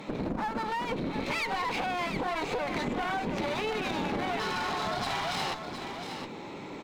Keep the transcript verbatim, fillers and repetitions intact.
All the way in the hand for a circus of J D.